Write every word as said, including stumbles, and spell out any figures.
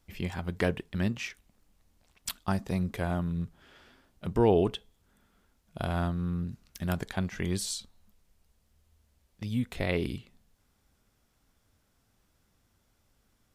if you have a good image. I think um, abroad, um, in other countries, the U K